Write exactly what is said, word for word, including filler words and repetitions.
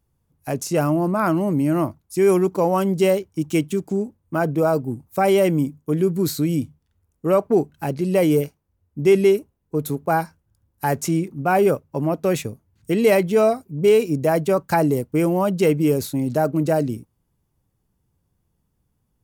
àti àwọn márùn-ún mìíràn tí orúkọ wọn ń jẹ́ Ikechukwu Maduagwu, Fáyẹ̀mí Olúbùsúyì, Rọ́pò Adélẹ́yẹ, Délé Òtúpá àti Báyọ̀ Ọmọ́tọ̀ṣọ́. Ilé-ẹjọ́ gbé ìdájọ́ kalẹ̀ pé wọ́n jẹ̀bi ẹ̀sùn ìdigunjalè.